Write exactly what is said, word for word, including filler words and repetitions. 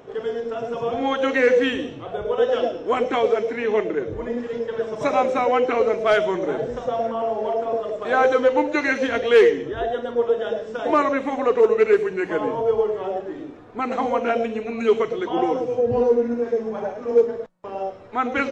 moo jógee fii one thousand three hundred Saddam Sa one thousand five hundred yaa jame bu mu jógee fii ak léegi maalo bi foofu la toolu ba tey fu ñu nekk nii man xaw ma daal nit ñi mun nañoo fàttaliku loolu man bés